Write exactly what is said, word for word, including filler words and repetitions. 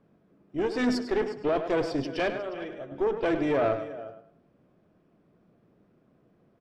Using script blockers is generally a good idea.